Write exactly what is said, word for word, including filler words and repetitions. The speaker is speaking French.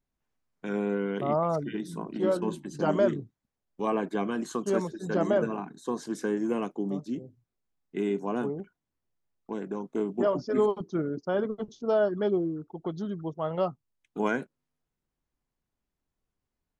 Euh, ils, parce Ah, qu'ils sont, tu ils as sont spécialisés. Jamel. Voilà, Jamel, ils sont Tu très aimes aussi spécialisés dans Jamel. la, ils sont spécialisés dans la comédie. Ok. Et voilà un peu. Oui. Ouais, donc euh, Il y a beaucoup aussi plus. l'autre. Ça veut dire que tu as aimé le crocodile du Botswana. Ouais.